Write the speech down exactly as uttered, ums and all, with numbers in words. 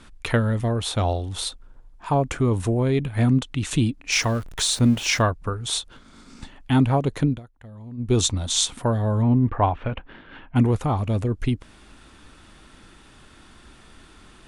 care of ourselves, how to avoid and defeat sharks and sharpers, and how to conduct our own business for our own profit and without other people.